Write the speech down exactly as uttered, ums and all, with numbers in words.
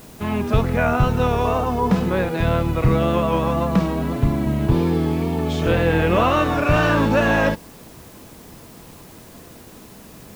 tocado meneandrò, cielo grande